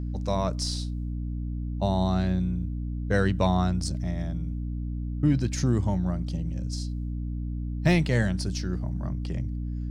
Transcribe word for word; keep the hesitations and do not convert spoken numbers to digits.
thoughts on Barry Bonds and who the true home run king is. Hank Aaron's the true home run king.